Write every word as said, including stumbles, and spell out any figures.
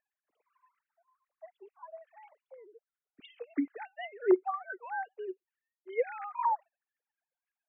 He got arrested. He got angry Potter glasses. Yeah.